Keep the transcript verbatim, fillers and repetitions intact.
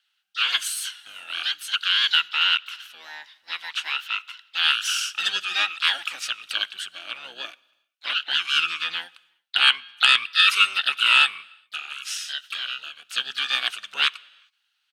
Yes, once again I'm back for River Traffic. Nice. And then we'll do that and Eric has something to talk to us about. I don't know what. Are, are you eating again, Eric? I'm, I'm eating again. Nice. I've gotta love it. So we'll do that after the break.